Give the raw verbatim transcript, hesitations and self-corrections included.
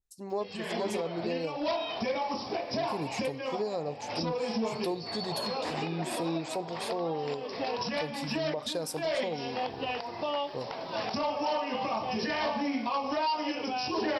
six mois, puis au final, ça va me mener ailleurs. Ok, mais tu tentes plus rien, alors tu tentes, tu tentes que des trucs qui sont cent pour cent, euh, qui vont marcher à cent pour cent. Donc, ouais.